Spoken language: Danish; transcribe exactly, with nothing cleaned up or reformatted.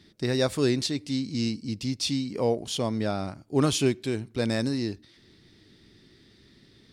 Det har jeg fået indsigt i, i i de ti år, som jeg undersøgte, blandt andet i